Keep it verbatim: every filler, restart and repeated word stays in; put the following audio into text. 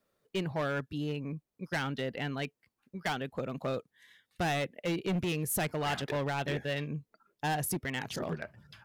in horror being grounded and like grounded, quote unquote, but in being psychological rather yeah. than uh, supernatural. Supernat-